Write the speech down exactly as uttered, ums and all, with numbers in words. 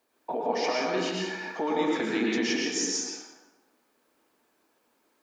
wahrscheinlich polyphyletisch ist.